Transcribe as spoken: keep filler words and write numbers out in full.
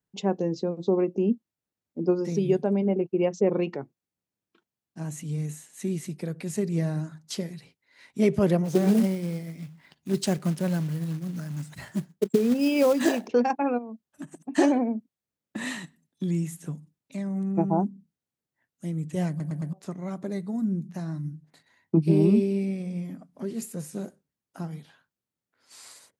mucha atención sobre ti. Entonces, sí, yo Sí, también elegiría ser rica. así es. Sí, sí, creo que sería chévere. Y ahí podríamos, ah, Sí, eh, luchar contra el hambre en el mundo, además. sí, oye, claro. Listo. Ajá, Em, ven y te hago otra pregunta. ujú. Eh, oye, estás, a a ver.